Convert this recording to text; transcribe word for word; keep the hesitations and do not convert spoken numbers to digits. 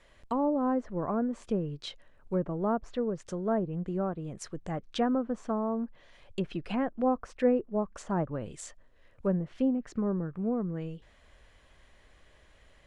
All eyes were on the stage, where the lobster was delighting the audience with that gem of a song, "If you can't walk straight, walk sideways," when the phoenix murmured warmly,